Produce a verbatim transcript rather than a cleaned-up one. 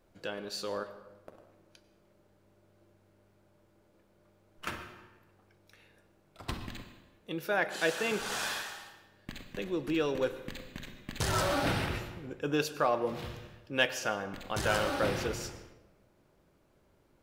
dinosaur. In fact, I think I think we'll deal with this problem next time on Dino Crisis.